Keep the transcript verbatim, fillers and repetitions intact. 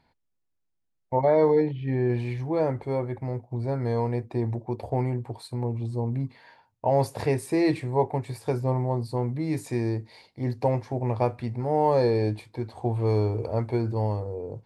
Ouais, ouais, j'ai j'ai joué un peu avec mon cousin, mais on était beaucoup trop nuls pour ce mode zombie. On stressait, tu vois, quand tu stresses dans le monde zombie, c'est, il t'entourne rapidement et tu te trouves euh, un peu dans, euh,